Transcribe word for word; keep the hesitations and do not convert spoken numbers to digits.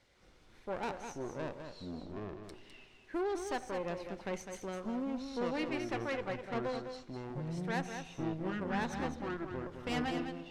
For us. For us. Who will separate us from Christ's love? Will we be separated by trouble, or distress, or harassment, or famine,